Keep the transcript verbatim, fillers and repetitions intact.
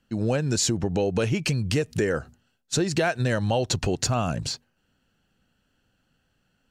win the Super Bowl, but he can get there. So he's gotten there multiple times.